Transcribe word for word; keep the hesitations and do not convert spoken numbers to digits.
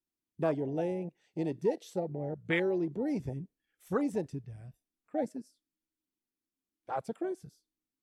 Now you're laying in a ditch somewhere, barely breathing, freezing to death. Crisis. That's a crisis.